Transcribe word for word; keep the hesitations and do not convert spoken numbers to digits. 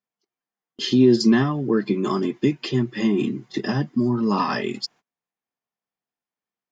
He is now working on a big campaign to add more lies.